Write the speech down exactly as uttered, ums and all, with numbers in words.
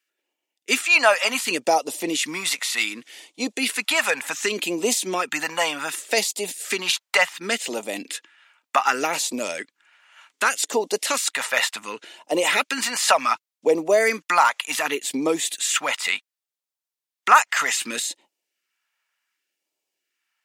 If you know anything about the Finnish music scene, you'd be forgiven for thinking this might be the name of a festive Finnish death metal event. But alas, no. That's called the Tuska Festival, and it happens in summer when wearing black is at its most sweaty. Black Christmas